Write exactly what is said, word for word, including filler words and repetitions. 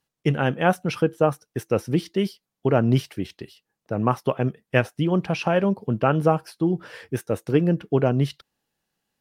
in einem ersten Schritt sagst, ist das wichtig oder nicht wichtig. Dann machst du einem erst die Unterscheidung und dann sagst du, ist das dringend oder nicht.